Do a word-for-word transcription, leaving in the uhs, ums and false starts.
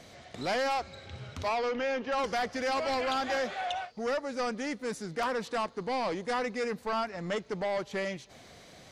Layup. Follow him in, Joe. Back to the elbow, Ronde. Whoever's on defense has got to stop the ball. You got to get in front and make the ball change.